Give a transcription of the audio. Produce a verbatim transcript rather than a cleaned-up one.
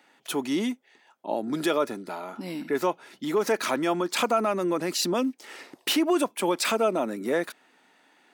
접촉이 어, 문제가 된다. 네. 그래서 이것의 감염을 차단하는 건 핵심은 피부 접촉을 차단하는 게